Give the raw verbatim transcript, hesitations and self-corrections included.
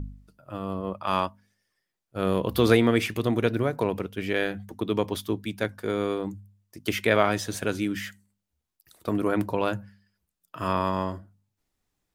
a o to zajímavější potom bude druhé kolo, protože pokud oba postoupí, tak ty těžké váhy se srazí už v tom druhém kole a